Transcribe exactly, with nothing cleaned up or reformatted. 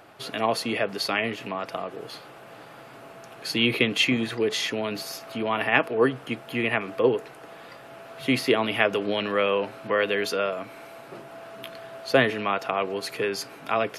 and also you have the CyanogenMod toggles. So you can choose which ones you want to have, or you, you can have them both. So you see I only have the one row where there's a CyanogenMod toggles because I like